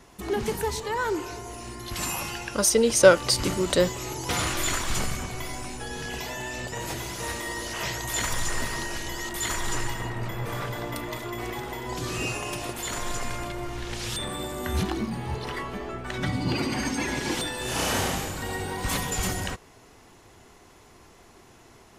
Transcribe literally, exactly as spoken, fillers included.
Blöcke zerstören. Was sie nicht sagt, die Gute.